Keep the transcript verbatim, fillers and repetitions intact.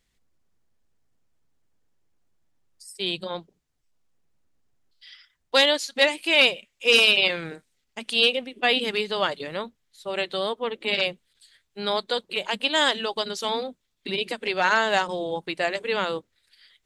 Sí, como, bueno, supieras que em, aquí en mi país he visto varios, ¿no? Sobre todo porque noto que aquí la, lo, cuando son clínicas privadas o hospitales privados,